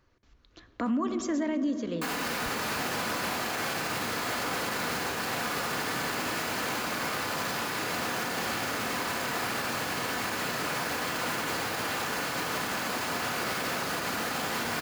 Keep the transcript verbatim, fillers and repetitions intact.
Помолимся за родителей.